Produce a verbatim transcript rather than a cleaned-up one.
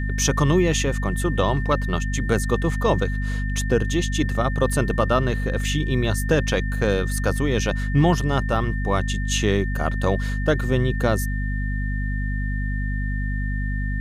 Przekonuje się w końcu do płatności bezgotówkowych. czterdzieści dwa procent badanych wsi i miasteczek wskazuje, że można tam płacić kartą. Tak wynika z